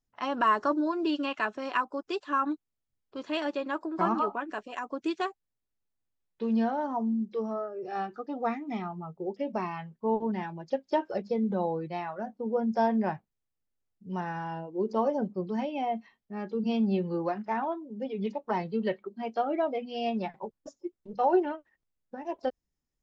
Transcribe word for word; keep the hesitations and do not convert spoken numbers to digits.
Ê, bà có muốn đi ngay cà phê Alcotit không? Tôi thấy ở trên đó cũng có nhiều Có, quán cà phê Alcotit á. tôi nhớ không, tôi hơi- à, có cái quán nào mà của cái bà cô nào mà chấp chấp ở trên đồi nào đó, tôi quên tên rồi. Mà buổi tối thường thường tôi thấy à, à, tôi nghe nhiều người quảng cáo lắm. Ví dụ như các đoàn du lịch cũng hay tới đó để nghe nhạc acoustic buổi tối nữa. Quán đó